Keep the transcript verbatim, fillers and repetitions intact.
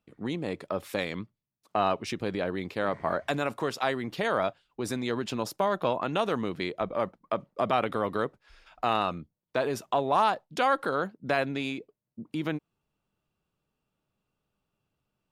remake of Fame, uh, where she played the Irene Cara part. And then, of course, Irene Cara was in the original Sparkle, another movie ab- ab- about a girl group um, that is a lot darker than the even